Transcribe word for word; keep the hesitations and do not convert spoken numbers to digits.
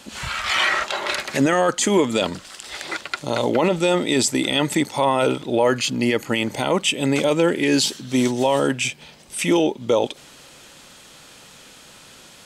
And there are two of them. Uh, one of them is the Amphipod large neoprene pouch, and the other is the large fuel belt